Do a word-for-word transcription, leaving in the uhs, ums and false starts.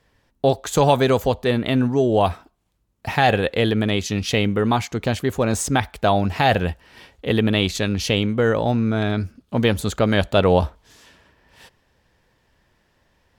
Och så har vi då fått en, en Raw herr Elimination Chamber-match. Då kanske vi får en Smackdown herr Elimination Chamber om, om vem som ska möta då